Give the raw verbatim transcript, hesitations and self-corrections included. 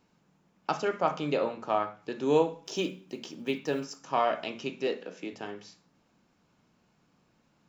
after parking their own car the duo keyed the victim's car and kicked it a few times